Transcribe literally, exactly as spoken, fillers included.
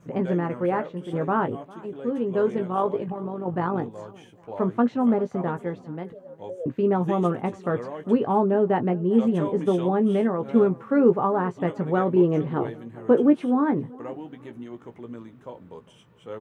enzymatic reactions in your body, including those involved in hormonal balance. From functional medicine doctors to mental and female hormone experts, we all know that magnesium is the one mineral to improve all aspects of well-being and health. But which one? But I will be giving you a couple of million cotton buds. So